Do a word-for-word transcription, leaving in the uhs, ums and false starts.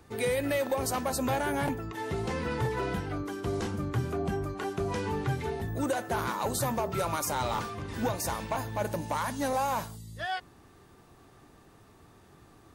Kene buang sampah sembarangan. Udah tahu sampah biang masalah, buang sampah pada tempatnya lah.